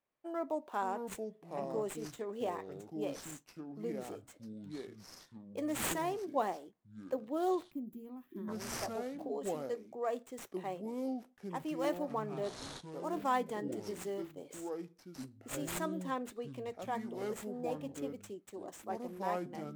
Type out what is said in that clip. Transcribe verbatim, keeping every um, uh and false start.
vulnerable part and cause you to react, yes, lose it. Yes. In the same way, the world can deal a harm that will cause you the greatest pain. Have you ever wondered, what have I done to deserve this? You see, sometimes we can attract all this negativity to us like a magnet.